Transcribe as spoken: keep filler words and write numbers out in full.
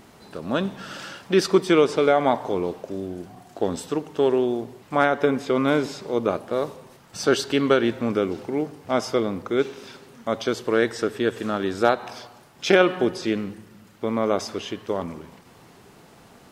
săptămâni. Discuțiile o să le am acolo cu constructorul. Mai atenționez odată să-și schimbe ritmul de lucru, astfel încât acest proiect să fie finalizat cel puțin până la sfârșitul anului.